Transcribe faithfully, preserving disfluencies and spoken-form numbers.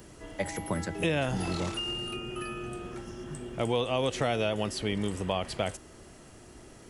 extra points up here. Yeah. I will. I will try that once we move the box back.